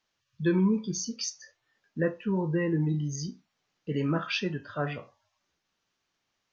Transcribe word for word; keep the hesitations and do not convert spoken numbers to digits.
Dominique et Sixte, la tour delle Mélisie et les marchés de Trajan.